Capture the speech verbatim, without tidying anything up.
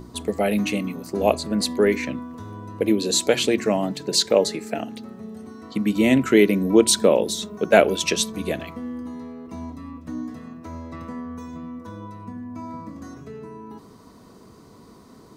was providing Jamie with lots of inspiration, but he was especially drawn to the skulls he found. He began creating wood skulls, but that was just the beginning.